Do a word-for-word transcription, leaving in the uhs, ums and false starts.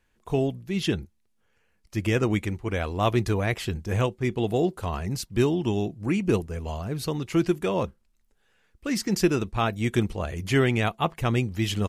called Vision. Together we can put our love into action to help people of all kinds build or rebuild their lives on the truth of God. Please consider the part you can play during our upcoming Vision